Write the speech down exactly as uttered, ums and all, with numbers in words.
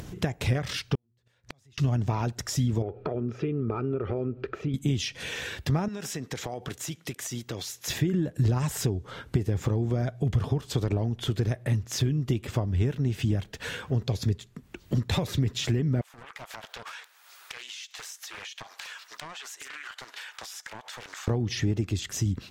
Der Kerst. Das war noch ein Welt, wo ganz in Männerhand war. Die Männer sind davon überzeugt, dass zu viel Lasso bei den Frauen über kurz oder lang zu der Entzündung vom Hirn führt und das mit, und das mit schlimmen Folgen für den Geisteszustand. Und da ist es irrelevant, dass es gerade für eine Frau schwierig war,